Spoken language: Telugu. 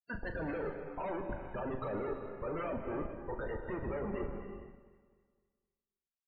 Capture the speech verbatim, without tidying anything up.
గతంలో ఔధ్ తాలూకాలో బలరాంపూర్ ఒక ఎస్టేటుగా ఉండేది.